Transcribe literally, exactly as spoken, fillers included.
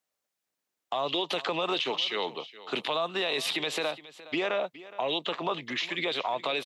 Anadolu takımları da çok şey oldu. Hırpalandı ya eski mesela. Bir ara Anadolu takımları güçlüydü gerçekten. Antalya